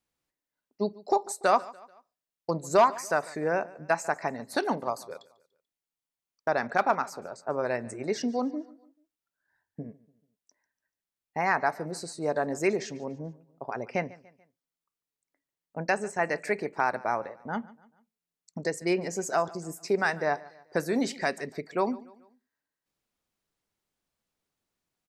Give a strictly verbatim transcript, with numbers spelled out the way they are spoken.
Du guckst doch und sorgst dafür, dass da keine Entzündung draus wird. Bei deinem Körper machst du das, aber bei deinen seelischen Wunden? Hm. Naja, dafür müsstest du ja deine seelischen Wunden auch alle kennen. Und das ist halt der tricky part about it, ne? Und deswegen ist es auch dieses Thema in der Persönlichkeitsentwicklung,